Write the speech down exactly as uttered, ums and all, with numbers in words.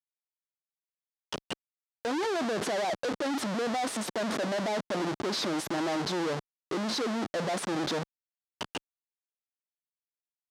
Onye wepụtara ekwentị Global System for Mobile Communications na Nigeria? Olusegun Obasanjo.